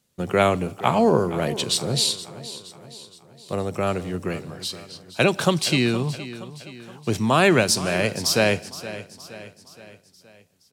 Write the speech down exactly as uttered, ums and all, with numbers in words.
on the ground of our righteousness, but on the ground of your great mercy. I don't come to you with my resume and say,